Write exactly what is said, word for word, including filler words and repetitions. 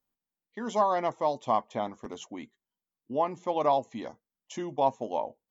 Here's our N F L top ten for this week. one Philadelphia, two Buffalo,